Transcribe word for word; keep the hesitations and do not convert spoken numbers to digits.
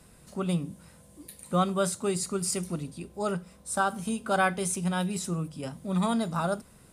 Cooling don Bosco school से पूरी की और साथ ही कराटे सीखना भी शुरू किया। उन्होंने भारत